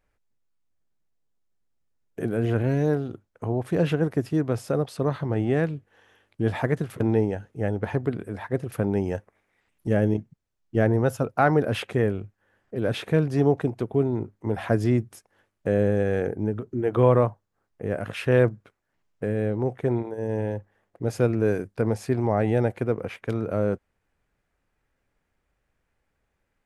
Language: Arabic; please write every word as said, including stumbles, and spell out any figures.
الاشغال، هو في اشغال كتير، بس انا بصراحة ميال للحاجات الفنية، يعني بحب ال- الحاجات الفنية. يعني يعني مثلا اعمل اشكال. الاشكال دي ممكن تكون من حديد، آه، نج- نجارة، آه، اخشاب، آه، ممكن آه، مثلا تماثيل معينة كده باشكال، آه،